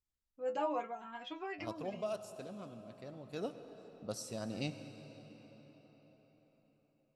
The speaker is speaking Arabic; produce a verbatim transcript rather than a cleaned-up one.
بدور بقى هشوف هجيبه هتروح بقى منين. تستلمها من مكان وكده، بس يعني ايه،